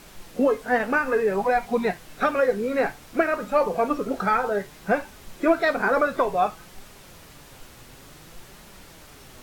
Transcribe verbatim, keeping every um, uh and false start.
ห่วยแตกมากเลยเดี๋ยวโรงแรมคุณเนี่ยทำอะไรอย่างนี้เนี่ยไม่รับผิดชอบกับความรู้สึกลูกค้าเลยฮะคิดว่าแก้ปัญหาแล้วมันจะจบเหรอ